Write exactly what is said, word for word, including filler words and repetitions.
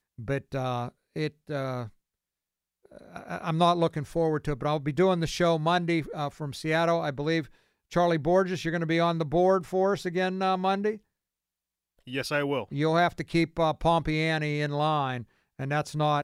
but uh, it uh, I'm not looking forward to it. But I'll be doing the show Monday uh, from Seattle. I believe, Charlie Borges, you're going to be on the board for us again uh, Monday? Yes, I will. You'll have to keep uh, Pompiani in line, and that's not